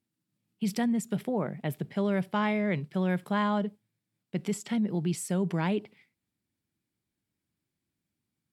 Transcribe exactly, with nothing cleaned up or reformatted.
He's done this before as the pillar of fire and pillar of cloud, but this time it will be so bright